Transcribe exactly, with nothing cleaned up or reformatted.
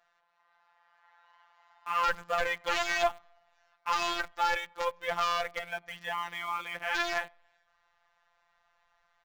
आठ तारीख को आठ तारीख को बिहार के नतीजे आने वाले हैं।